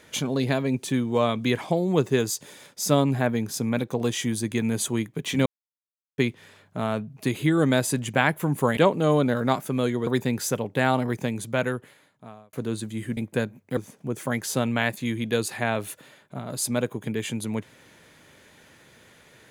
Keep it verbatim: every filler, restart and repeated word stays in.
Unfortunately, having to uh, be at home with his son, having some medical issues again this week. But, you know, uh, to hear a message back from Frank, don't know and are not familiar with everything's settled down, everything's better. Uh, for those of you who think that with Frank's son, Matthew, he does have uh, some medical conditions in which